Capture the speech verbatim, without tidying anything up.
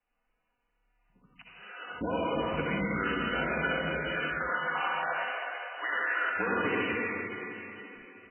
Welcome to the